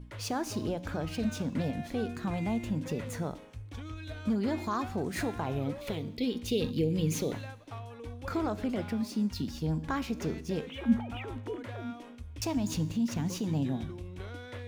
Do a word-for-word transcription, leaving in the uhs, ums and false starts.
小企业可申请免费 COVID 十九 检测。纽约华府数百人反对建游民所。科洛菲勒中心举行八十九届。下面请听详细内容。